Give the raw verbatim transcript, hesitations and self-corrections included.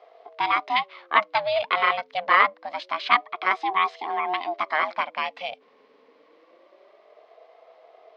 तैनात थे और तवील अनालत के बाद गुज़श्ता शब अठासी बरस की उम्र में इंतकाल कर गए थे।